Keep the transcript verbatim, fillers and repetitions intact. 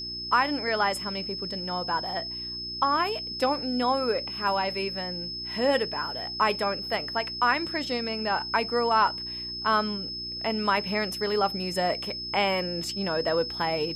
I didn't realise how many people didn't know about it. I don't know how I've even heard about it, I don't think. Like, I'm presuming that I grew up um, and my parents really loved music and, you know, they would play